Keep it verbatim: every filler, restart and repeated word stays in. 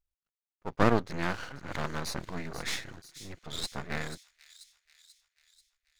Po paru dniach rana zagoiła się, nie pozostawiając